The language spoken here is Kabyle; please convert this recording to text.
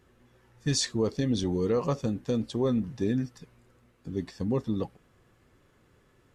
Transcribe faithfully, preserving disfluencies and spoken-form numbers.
Tisekwa timezwura atent-a nettwamdilent deg tmurt n Leqbayel.